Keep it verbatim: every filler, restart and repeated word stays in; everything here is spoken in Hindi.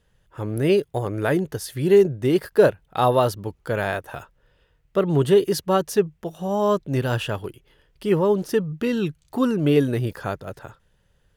हमने ऑनलाइन तस्वीरें देख कर आवास बुक कराया था, पर मुझे इस बात से बहुत निराशा हुई कि वह उनसे बिलकुल मेल नहीं खाता था।